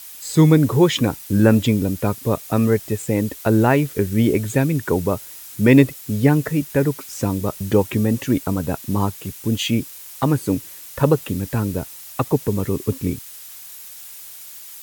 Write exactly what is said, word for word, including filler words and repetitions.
ꯁꯨꯃꯟ ꯘꯣꯁꯅ ꯂꯝꯖꯤꯡ ꯂꯝꯇꯥꯛꯄ ꯑꯃꯔꯇ꯭ꯌ ꯁꯦꯟ ꯑꯦ ꯂꯥꯏꯐ ꯔꯤꯑꯦꯛꯖꯥꯃꯤꯟ ꯀꯧꯕ ꯃꯤꯅꯤꯠ ꯌꯥꯡꯈꯩ ꯇꯔꯨꯛ ꯁꯥꯡꯕ ꯗꯣꯀꯨꯃꯦꯟꯇꯔꯤ ꯑꯃꯗ ꯃꯍꯥꯛꯀꯤ ꯄꯨꯟꯁꯤ ꯑꯃꯁꯨꯡ ꯊꯕꯛꯀꯤ ꯃꯇꯥꯡꯗ ꯑꯀꯨꯞꯄ ꯃꯔꯣꯜ ꯎꯠꯂꯤ꯫